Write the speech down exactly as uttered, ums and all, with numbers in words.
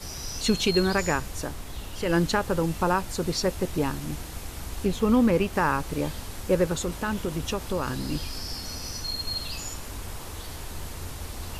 Si uccide una ragazza, si è lanciata da un palazzo di sette piani. Il suo nome è Rita Atria e aveva soltanto diciotto anni.